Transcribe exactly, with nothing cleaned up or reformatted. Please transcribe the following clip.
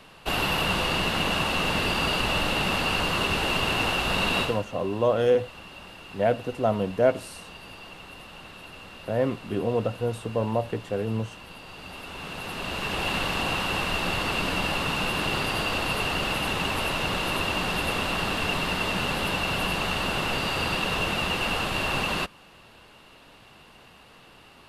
انت ما شاء الله ايه، العيال بتطلع من الدرس فاهم، بيقوموا داخلين السوبر ماركت شارين نص.